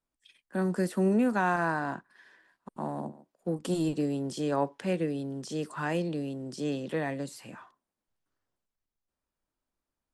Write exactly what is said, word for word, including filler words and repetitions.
그럼 그 종류가 어 고기류인지 어패류인지 과일류인지를 알려주세요.